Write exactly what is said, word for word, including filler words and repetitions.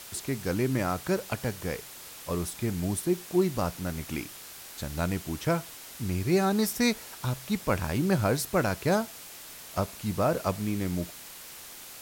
उसके गले में आकर अटक गए और उसके मुंह से कोई बात न निकली। चंदा ने पूछा, मेरे आने से आपकी पढ़ाई में हर्ष पड़ा क्या? अब की बार अवनी ने मुंह